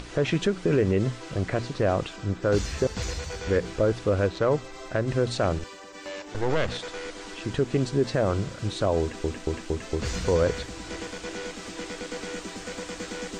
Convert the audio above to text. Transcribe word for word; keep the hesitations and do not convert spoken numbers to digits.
So she took the linen and cut it out and sewed it both for herself and her son. The rest she took into the town and sold for it.